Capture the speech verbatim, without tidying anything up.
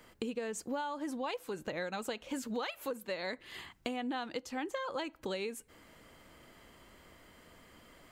he goes, well, his wife was there. And I was like, his wife was there? And um, it turns out, like, Blaze